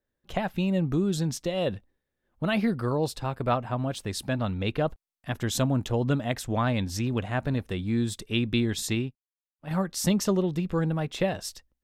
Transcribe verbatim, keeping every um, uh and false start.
Caffeine and booze instead. When I hear girls talk about how much they spent on makeup after someone told them X, Y, and Z would happen if they used A, B, or C, my heart sinks a little deeper into my chest.